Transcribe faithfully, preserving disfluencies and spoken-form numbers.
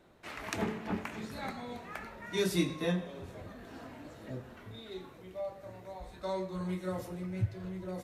Io sitte? Qui mi battono cose, tolgono microfoni, mettono microfoni.